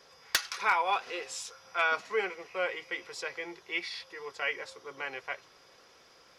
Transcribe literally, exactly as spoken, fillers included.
Power, it's uh, three hundred thirty feet per second ish, give or take. That's what the manufacturer